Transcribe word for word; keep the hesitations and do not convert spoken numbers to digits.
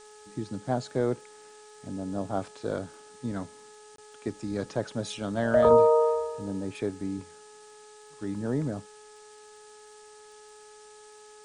using the passcode, and then they'll have to, you know, get the uh, text message on their end, and then they should be reading your email.